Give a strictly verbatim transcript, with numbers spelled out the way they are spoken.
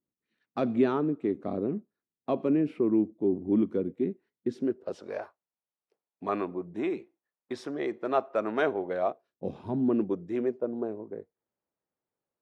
अज्ञान के कारण अपने स्वरूप को भूल करके इसमें फंस गया। मन बुद्धि इसमें इतना तन्मय हो गया और हम मन बुद्धि में तन्मय हो गए।